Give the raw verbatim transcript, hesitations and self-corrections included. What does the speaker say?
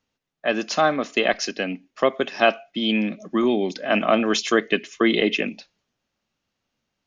At the time of the accident, Prophet had been ruled an unrestricted free agent.